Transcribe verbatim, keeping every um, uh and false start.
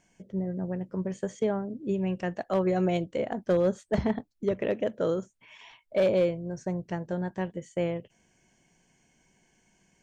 tener una buena conversación y me encanta, obviamente, a todos, yo creo que a todos eh, nos encanta un atardecer